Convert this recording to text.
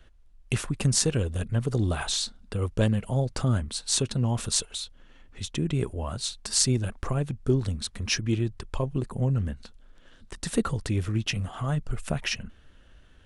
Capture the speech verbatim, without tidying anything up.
If we consider that nevertheless there have been at all times certain officers whose duty it was to see that private buildings contributed to public ornament, the difficulty of reaching high perfection